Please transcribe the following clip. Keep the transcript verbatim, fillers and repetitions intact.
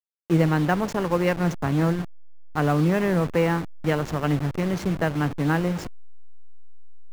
y demandamos al Gobierno español, a la Unión Europea y a las organizaciones internacionales